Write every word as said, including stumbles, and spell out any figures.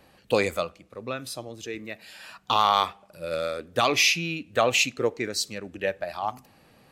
To je velký problém samozřejmě. A e, další, další kroky ve směru k D P H.